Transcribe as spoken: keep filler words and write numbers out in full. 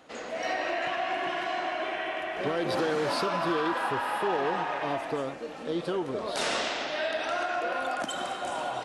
Clydesdale seventy-eight for four after eight overs.